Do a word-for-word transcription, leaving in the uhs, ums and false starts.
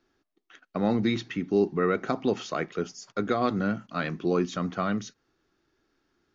Among these people were a couple of cyclists, a gardener I employed sometimes.